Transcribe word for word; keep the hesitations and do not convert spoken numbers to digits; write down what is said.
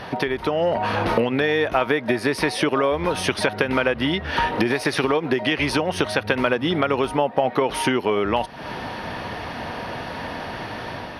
Téléthon, on est avec des essais sur l'homme sur certaines maladies, des essais sur l'homme, des guérisons sur certaines maladies, malheureusement pas encore sur euh, l'ensemble.